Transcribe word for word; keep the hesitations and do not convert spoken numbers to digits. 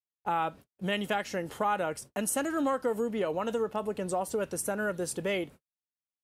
uh, manufacturing products. And Senator Marco Rubio, one of the Republicans also at the center of this debate,